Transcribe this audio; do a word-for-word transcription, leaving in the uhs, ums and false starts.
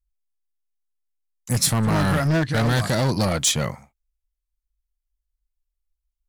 It's from, from our America, America Outlawed. Outlawed show.